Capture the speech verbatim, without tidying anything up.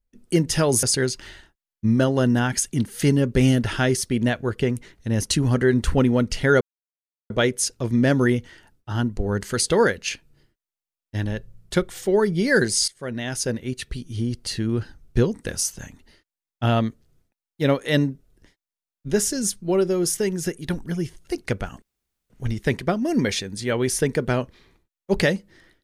Intel's processors, Mellanox InfiniBand high-speed networking, and has two hundred twenty-one terabytes of memory on board for storage. And it took four years for NASA and H P E to build this thing. Um, you know, and this is one of those things that you don't really think about when you think about moon missions. You always think about, okay,